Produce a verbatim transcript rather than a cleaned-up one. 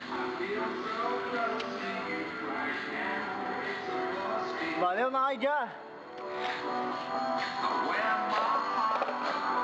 Valeu, Naija!